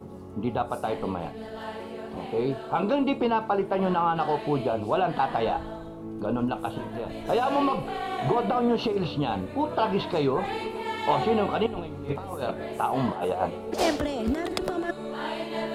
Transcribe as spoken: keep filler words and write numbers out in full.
Hindi dapat tayo tumayat. Okay? Hanggang di pinapalitan yung nanganak ko po dyan, walang tataya. Ganun lang kasi yan. Kaya mo mag-go down yung sales niyan. Putragis kayo. O, sino? Kaninong power? Taong bayan. Siyempre, narito pa